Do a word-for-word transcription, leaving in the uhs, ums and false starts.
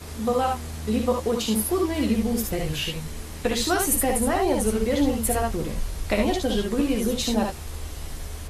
была либо очень скудной, либо устаревшей. Пришлось искать знания в зарубежной литературе. Конечно же, были изучены